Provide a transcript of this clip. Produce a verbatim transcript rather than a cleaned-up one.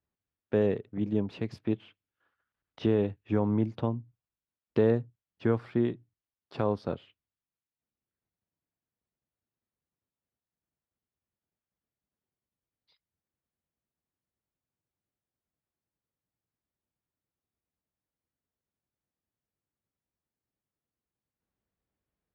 B. William Shakespeare, C. John Milton, D. Geoffrey Chaucer.